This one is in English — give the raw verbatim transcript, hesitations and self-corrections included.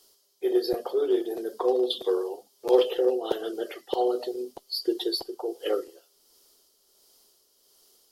It is included in the Goldsboro, North Carolina Metropolitan Statistical Area.